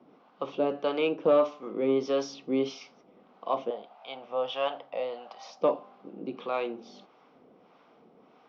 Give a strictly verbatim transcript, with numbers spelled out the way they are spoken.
A flattening curve raises risk of an inversion and stock declines.